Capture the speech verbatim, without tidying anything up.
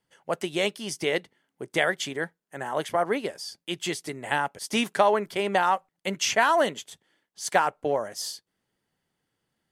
what the Yankees did with Derek Jeter and Alex Rodriguez. It just didn't happen. Steve Cohen came out and challenged Scott Boras.